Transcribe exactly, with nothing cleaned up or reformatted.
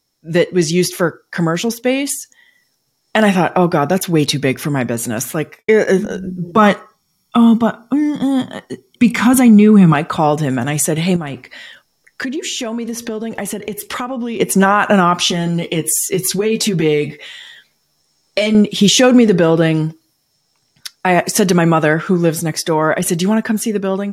that was used for commercial space. And I thought, oh God, that's way too big for my business. Like, uh, but, oh, but uh, because I knew him, I called him and I said, hey, Mike, could you show me this building? I said, it's probably, it's not an option. It's, it's way too big. And he showed me the building. I said to my mother, who lives next door, I said, do you want to come see the building?